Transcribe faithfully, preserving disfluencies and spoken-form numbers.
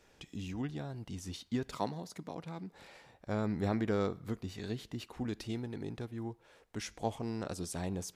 Julian, die sich ihr Traumhaus gebaut haben. Ähm, wir haben wieder wirklich richtig coole Themen im Interview besprochen, also seien es